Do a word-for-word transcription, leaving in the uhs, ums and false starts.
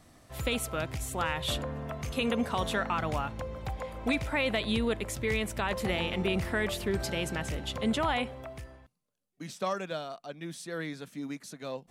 Facebook slash Kingdom Culture Ottawa. We pray that you would experience God today and be encouraged through today's message. Enjoy. We started a, a new series a few weeks ago